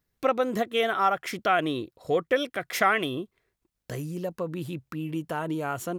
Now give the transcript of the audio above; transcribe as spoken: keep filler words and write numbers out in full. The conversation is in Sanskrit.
प्रबन्धकेन आरक्षितानि होटेल्कक्षाणि तैलपभिः पीडितानि आसन्।